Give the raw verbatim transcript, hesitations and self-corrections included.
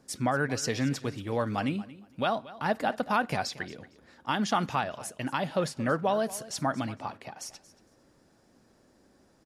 Smarter decisions with your money? Well, I've got the podcast for you. I'm Sean Pyles, and I host NerdWallet's Smart Money Podcast.